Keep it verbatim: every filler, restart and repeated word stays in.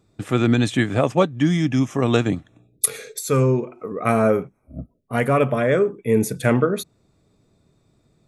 for the Ministry of Health. What do you do for a living? So uh, I got a buyout in September.